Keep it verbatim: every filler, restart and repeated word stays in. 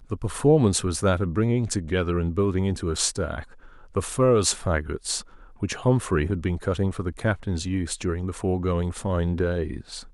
The performance was that of bringing together and building into a stack the furze faggots which Humphrey had been cutting for the captain's use during the foregoing fine days.